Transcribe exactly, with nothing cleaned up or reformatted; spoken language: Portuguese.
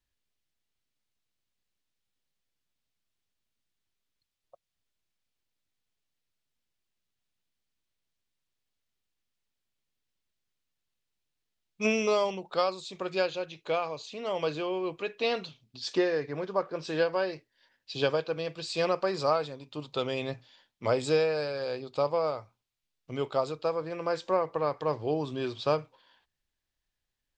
Não, no caso, assim, para viajar de carro, assim, não, mas eu, eu pretendo. Diz que é, que é muito bacana. Você já vai, você já vai também apreciando a paisagem ali, tudo também, né? Mas é, eu tava, no meu caso, eu tava vindo mais pra, pra, pra voos mesmo, sabe?